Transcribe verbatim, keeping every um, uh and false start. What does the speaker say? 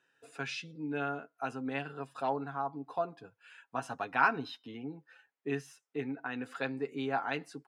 verschiedene, also mehrere Frauen haben konnte. Was aber gar nicht ging, ist in eine fremde Ehe einzubrechen.